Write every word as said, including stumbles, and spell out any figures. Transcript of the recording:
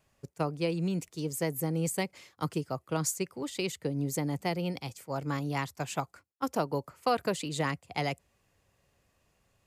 tagjai mind képzett zenészek, akik a klasszikus és könnyű zeneterén egyformán jártasak. A tagok Farkas Izsák, elek